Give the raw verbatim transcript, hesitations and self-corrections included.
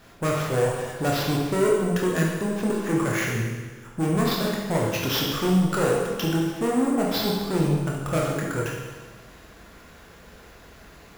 Wherefore, lest we fall into an infinite progression, we must acknowledge the Supreme Good to be full of supreme and perfect good.